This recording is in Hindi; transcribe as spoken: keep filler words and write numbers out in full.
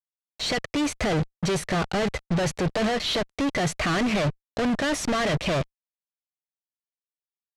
शक्ति स्थल, जिसका अर्थ वस्तुतः शक्ति का स्थान है, उनका स्मारक है।